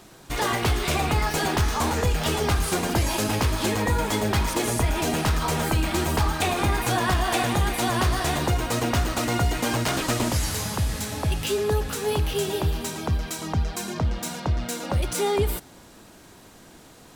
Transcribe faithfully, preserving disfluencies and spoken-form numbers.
Wait till you